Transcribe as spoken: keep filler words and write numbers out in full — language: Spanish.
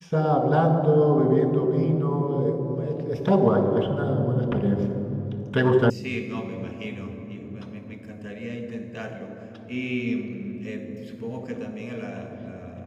Está hablando, bebiendo vino, eh, está guay, es una buena experiencia. ¿Te gusta? Sí, no, me imagino. Y me, me- me encantaría intentarlo. Y mm, eh, supongo que también a la, la-